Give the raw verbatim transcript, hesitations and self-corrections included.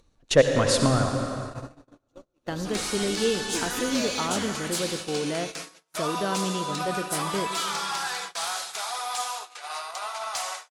Check my smile. தங்கச்சிலையே அசைந்து ஆடி வருவது போல சௌதாமினி வந்தது கண்டு